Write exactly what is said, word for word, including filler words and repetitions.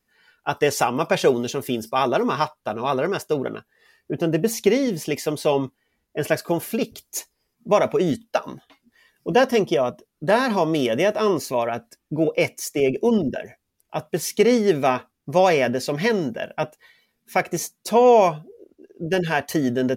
att det är samma personer som finns på alla de här hattarna och alla de här stolarna. Utan det beskrivs liksom som en slags konflikt bara på ytan. Och där tänker jag att där har media ett ansvar att gå ett steg under. Att beskriva vad är det som händer. Att faktiskt ta den här tiden det